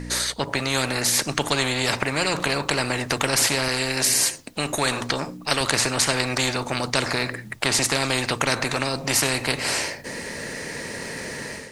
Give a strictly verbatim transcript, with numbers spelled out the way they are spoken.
opiniones un poco divididas. Primero, creo que la meritocracia es un cuento, algo que se nos ha vendido como tal, que, que el sistema meritocrático, ¿no? Dice que